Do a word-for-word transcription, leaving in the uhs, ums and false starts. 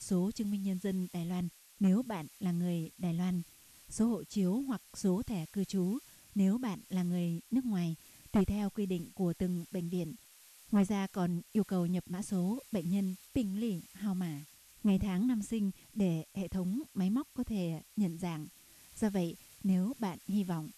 số chứng minh nhân dân Đài Loan nếu bạn là người Đài Loan, số hộ chiếu hoặc số thẻ cư trú nếu bạn là người nước ngoài, tùy theo quy định của từng bệnh viện. Ngoài ra còn yêu cầu nhập mã số bệnh nhân Bình Lì Hào Mã, ngày tháng năm sinh để hệ thống máy móc có thể nhận dạng. Do vậy, nếu bạn hy vọng